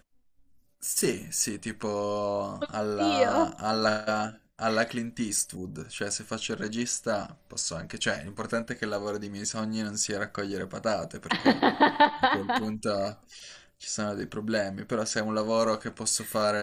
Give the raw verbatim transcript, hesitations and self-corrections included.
Sì, sì, tipo Oddio. alla, alla, alla Clint Eastwood, cioè se faccio il regista posso anche, cioè l'importante è che il lavoro dei miei sogni non sia raccogliere patate, perché a quel punto ci sono dei problemi, però se è un lavoro che posso fare